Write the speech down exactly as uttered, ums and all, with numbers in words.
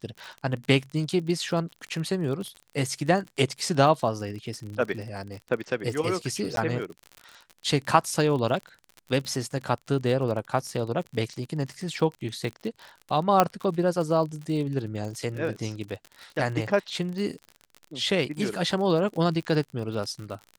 olacaktır. Hani backlink'i biz şu an küçümsemiyoruz. Eskiden etkisi daha fazlaydı kesinlikle Tabii. yani. Tabii tabii. Et, Yok yok etkisi hani küçümsemiyorum. şey kat sayı olarak web sitesine kattığı değer olarak kat sayı olarak backlink'in etkisi çok yüksekti. Ama artık o biraz azaldı diyebilirim yani senin Evet. dediğin gibi. Ya Yani birkaç şimdi Hı, şey ilk dinliyorum. aşama olarak ona dikkat etmiyoruz aslında.